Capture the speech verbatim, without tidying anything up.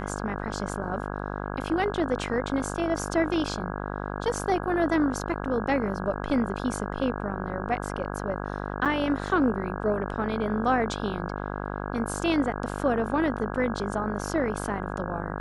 text, my precious love, if you enter the church in a state of starvation, just like one of them respectable beggars what pins a piece of paper on their waistcoats with, 'I am hungry,' wrote upon it in large hand, and stands at the foot of one of the bridges on the Surrey side of the water.